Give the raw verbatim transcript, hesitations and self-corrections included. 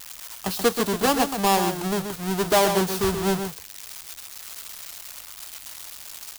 А что ты ребенок малый, глуп, не видал большой губ?